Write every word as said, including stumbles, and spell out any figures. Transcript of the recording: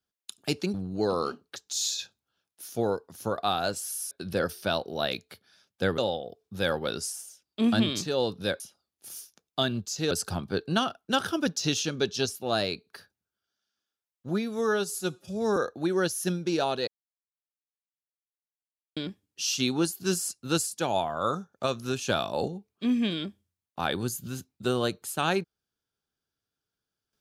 I think worked for for us. There felt like there there was mm-hmm. until there until this comp not not competition, but just like we were a support. We were a symbiotic. Mm-hmm. She was this the star of the show. Mm-hmm. I was the the like side.